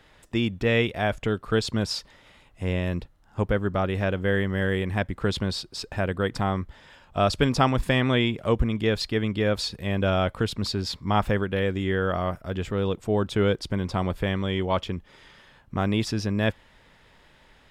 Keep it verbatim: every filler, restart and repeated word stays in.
the day after Christmas, and hope everybody had a very merry and happy Christmas, had a great time uh, spending time with family, opening gifts, giving gifts, and uh, Christmas is my favorite day of the year. I, I just really look forward to it, spending time with family, watching my nieces and nephews.